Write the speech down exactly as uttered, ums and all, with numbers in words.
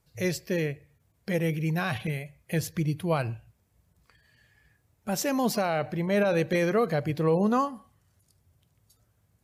este peregrinaje espiritual. Pasemos a Primera de Pedro, capítulo uno.